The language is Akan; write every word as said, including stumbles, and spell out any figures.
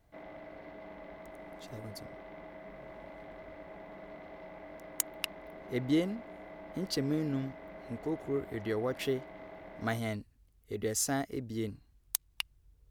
Should I continue? Ebien, nchemenum, nkokro, eduawatwe, mahen, eduasa ebien.